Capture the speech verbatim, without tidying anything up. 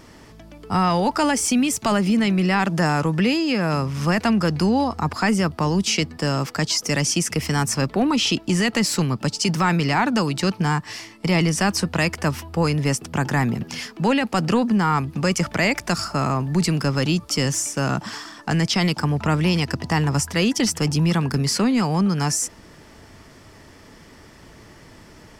Около семь с половиной миллиарда рублей в этом году Абхазия получит в качестве российской финансовой помощи. Из этой суммы почти два миллиарда уйдет на реализацию проектов по инвестпрограмме. Более подробно об этих проектах будем говорить с начальником управления капитального строительства Демиром Гамисонио. Он у нас